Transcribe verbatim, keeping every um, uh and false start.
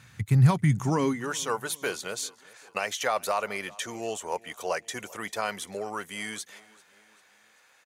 It can help you grow your service business. Nice Jobs automated tools will help you collect two to three times more reviews.